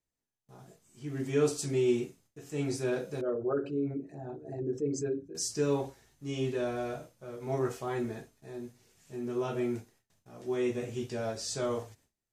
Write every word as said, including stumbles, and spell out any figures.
uh, he reveals to me the things that, that are working uh, and the things that, that still need uh, uh, more refinement and in the loving uh, way that he does. So